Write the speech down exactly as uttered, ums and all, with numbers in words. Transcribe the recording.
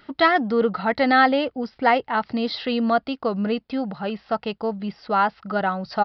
एउटा दुर्घटनाले उसलाई आफ्नी श्रीमतीको मृत्यु भइसकेको विश्वास गराउँछ।